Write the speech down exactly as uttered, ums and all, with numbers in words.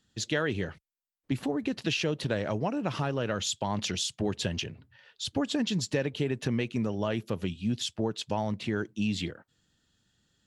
It's Gary here. Before we get to the show today, I wanted to highlight our sponsor, Sports Engine. Sports Engine is dedicated to making the life of a youth sports volunteer easier.